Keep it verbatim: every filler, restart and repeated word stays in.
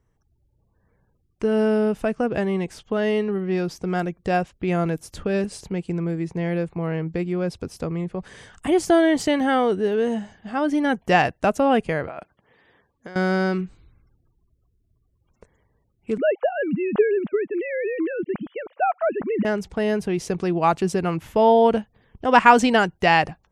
The Fight Club ending explained reveals thematic depth beyond its twist, making the movie's narrative more ambiguous but still meaningful. I just don't understand how the, how is he not dead? That's all I care about. Um, he Dan's plan, so he simply watches it unfold. No, but how's he not dead?